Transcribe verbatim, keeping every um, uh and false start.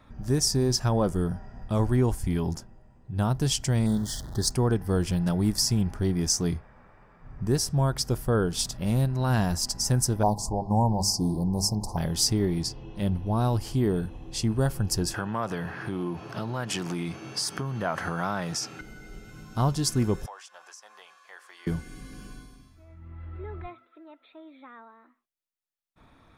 This is, however, a real field, not the strange, distorted version that we've seen previously. This marks the first and last sense of actual normalcy in this entire series, and while here, she references her mother who, allegedly, spooned out her eyes. I'll just leave a portion of this ending here for you.